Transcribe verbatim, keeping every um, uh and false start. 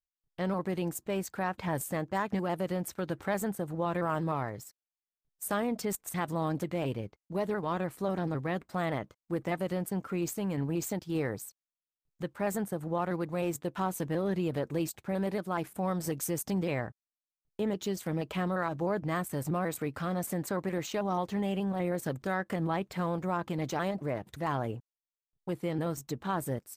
An orbiting spacecraft has sent back new evidence for the presence of water on Mars. Scientists have long debated whether water flowed on the red planet, with evidence increasing in recent years. The presence of water would raise the possibility of at least primitive life forms existing there. Images from a camera aboard NASA's Mars Reconnaissance Orbiter show alternating layers of dark and light-toned rock in a giant rift valley. Within those deposits,